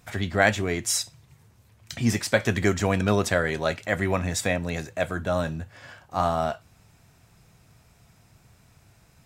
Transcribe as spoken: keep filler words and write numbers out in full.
after he graduates, he's expected to go join the military like everyone in his family has ever done. Uh,